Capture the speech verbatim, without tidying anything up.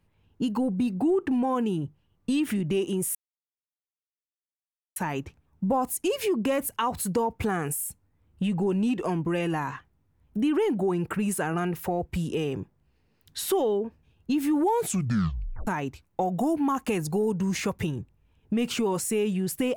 E go be good morning if you dey inside, but if you get outdoor plans, you go need umbrella. The rain go increase around four p m So, if you want to dey outside or go market go do shopping, make sure say you stay